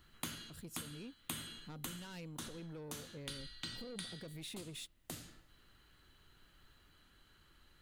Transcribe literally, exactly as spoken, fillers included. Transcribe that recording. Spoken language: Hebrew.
החיצוני. הביניים קוראים לו קרום אגבישי רשתי.